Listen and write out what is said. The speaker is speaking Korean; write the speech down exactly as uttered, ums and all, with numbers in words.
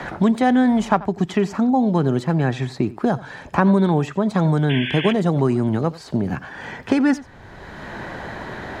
문자는 샤프 구칠삼공 번으로 참여하실 수 있고요. 단문은 오십 원, 장문은 백 원의 정보 이용료가 붙습니다. 케이비에스